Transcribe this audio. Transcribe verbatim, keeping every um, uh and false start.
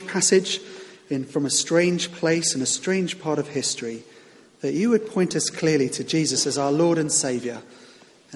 passage in from a strange place and a strange part of history, that you would point us clearly to Jesus as our Lord and Saviour,